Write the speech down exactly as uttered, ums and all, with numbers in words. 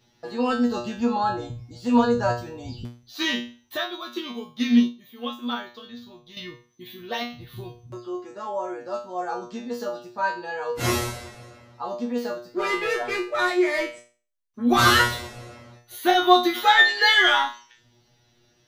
Do you want me to give you money? Is it money that you need? See, tell me what you go give me if you want me to return this phone give you. If you like the phone. Okay, okay, don't worry, don't worry. I will give you seventy-five naira. Okay? I will give you seventy-five naira. Be quiet. What? seventy-five naira?